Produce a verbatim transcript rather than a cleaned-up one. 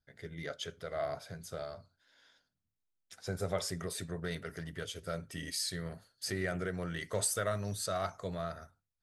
che lì accetterà senza, senza farsi grossi problemi perché gli piace tantissimo. Sì, andremo lì. Costeranno un sacco, ma